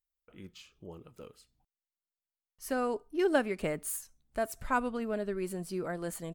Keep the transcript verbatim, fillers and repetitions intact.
each one of those. So you love your kids. That's probably one of the reasons you are listening